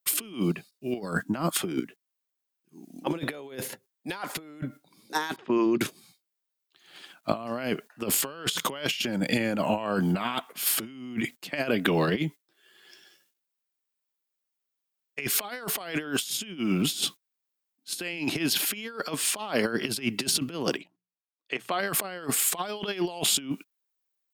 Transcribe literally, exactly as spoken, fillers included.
food or not food? I'm going to go with not food. Not food. All right. The first question in our not food category. A firefighter sues, saying his fear of fire is a disability. A firefighter filed a lawsuit